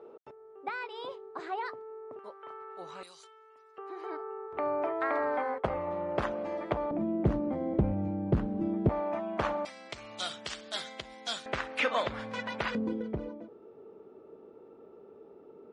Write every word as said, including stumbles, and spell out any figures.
ダーリン、おはよう。お、おはよう。Come on.